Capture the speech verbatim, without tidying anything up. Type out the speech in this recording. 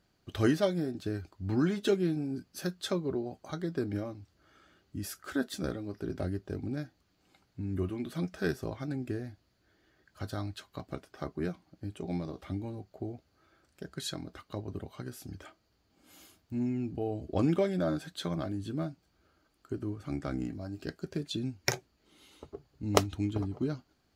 더 이상의 이제 물리적인 세척으로 하게 되면 이 스크래치나 이런 것들이 나기 때문에 음, 요 정도 상태에서 하는 게 가장 적합할 듯 하고요. 조금만 더 담궈 놓고 깨끗이 한번 닦아 보도록 하겠습니다. 음, 뭐 원광이 나는 세척은 아니지만 그래도 상당히 많이 깨끗해진 음, 동전이고요.